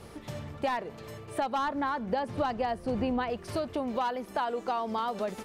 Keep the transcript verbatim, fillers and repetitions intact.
ત્યારે સવારના દસ વાગ્યા સુધીમાં એકસો ચુમ્વાલીસ તાલુકાઓમાં વરસાદ